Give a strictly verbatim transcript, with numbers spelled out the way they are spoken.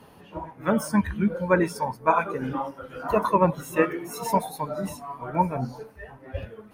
vingt-cinq rue Convalescence Barakani, quatre-vingt-dix-sept, six cent soixante-dix, Ouangani